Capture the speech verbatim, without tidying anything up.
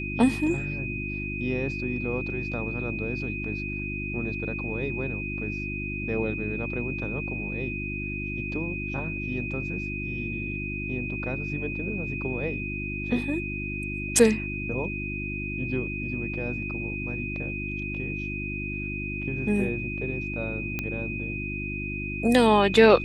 y Ujú. tan, y esto y lo otro, y estábamos hablando de eso, y pues uno espera como, hey, bueno, pues devuélveme la pregunta, ¿no? Como, hey, ¿y tú? Ah, y entonces, y, y en tu caso, ¿sí me entiendes? Así como, hey, ¿sí? Ujú. Sí. ¿No? Y yo, y yo me quedé así como, marica, ¿qué? ¿Qué es este Mm. desinterés tan grande? No, yo,